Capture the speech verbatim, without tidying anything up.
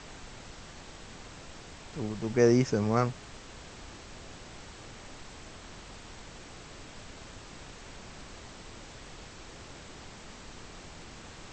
¿Tú, tú qué dices, hermano?